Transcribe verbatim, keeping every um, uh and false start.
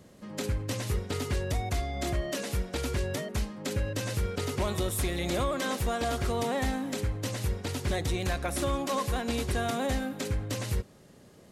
Mwanzo siliniona falako wewe, na jina Kasongo kanita wewe.